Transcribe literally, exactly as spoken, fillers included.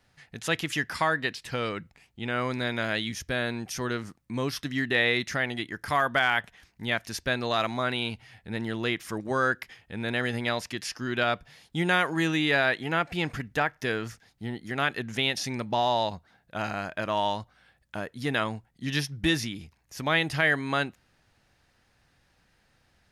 It's like if your car gets towed, you know, and then uh, you spend sort of most of your day trying to get your car back, and you have to spend a lot of money, and then you're late for work, and then everything else gets screwed up. You're not really, uh, you're not being productive. You're, you're not advancing the ball uh, at all. Uh, you know, you're just busy. So my entire month